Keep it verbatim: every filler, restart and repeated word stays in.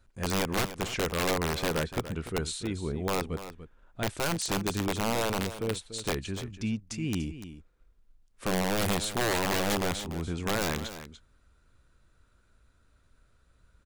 As he had wrapped the shirt all over his head, I couldn't at first see who he was, but I fancied that he was a man in the first stages of D T. From the way he swore while he wrestled with his rags.